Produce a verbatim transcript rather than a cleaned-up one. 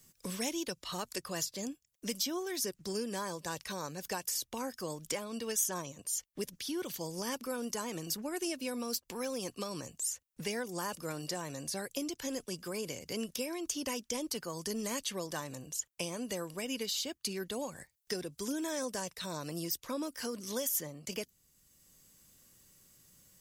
Ready to pop the question? The jewelers at Blue Nile dot com have got sparkle down to a science with beautiful lab-grown diamonds worthy of your most brilliant moments. Their lab-grown diamonds are independently graded and guaranteed identical to natural diamonds, and they're ready to ship to your door. Go to Blue Nile dot com and use promo code LISTEN to get